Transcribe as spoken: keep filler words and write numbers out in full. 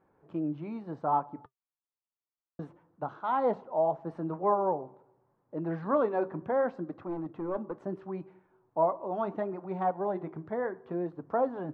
King Jesus occupies the highest office in the world. And there's really no comparison between the two of them, but since we are, the only thing that we have really to compare it to is the presidency.